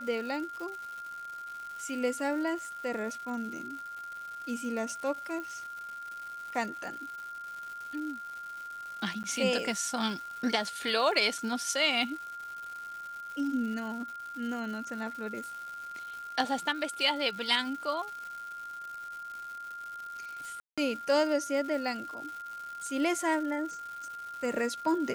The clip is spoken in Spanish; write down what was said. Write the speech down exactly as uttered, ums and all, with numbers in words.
de blanco, si les hablas te responden, y si las tocas, cantan. Ay, siento ¿Qué que es? son las flores, no sé. Y no, no, no son las flores. O sea, están vestidas de blanco. Sí, todas vestidas de blanco. Si les hablas, te responden.